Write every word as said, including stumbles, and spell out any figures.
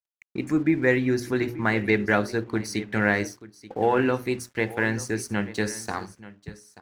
It would be very useful if my web browser could synchronize all of its preferences, not just some.